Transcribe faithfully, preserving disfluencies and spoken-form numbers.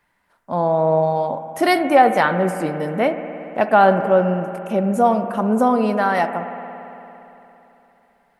어 트렌디하지 않을 수 있는데 약간 그런 갬성 감성이나 약간